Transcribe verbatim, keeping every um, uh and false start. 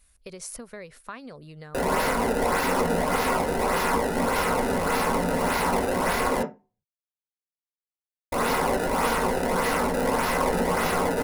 It is so very final, you know.